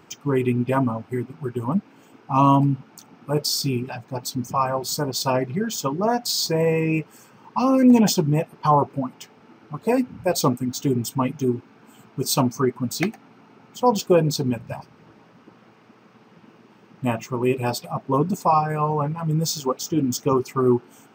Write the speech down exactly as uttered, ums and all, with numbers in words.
grading demo here that we're doing. Um, let's see, I've got some files set aside here, so let's say I'm going to submit a PowerPoint. Okay, that's something students might do with some frequency, so I'll just go ahead and submit that. Naturally, it has to upload the file, and I mean, this is what students go through